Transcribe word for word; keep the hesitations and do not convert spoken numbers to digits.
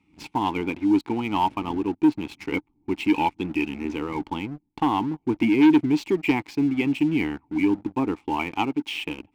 his father that he was going off on a little business trip, which he often did in his aeroplane. Tom, with the aid of Mister Jackson the engineer, wheeled the Butterfly out of its shed.